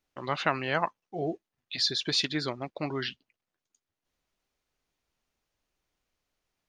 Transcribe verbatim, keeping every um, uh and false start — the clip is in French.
d'infirmière au et se spécialise en oncologie.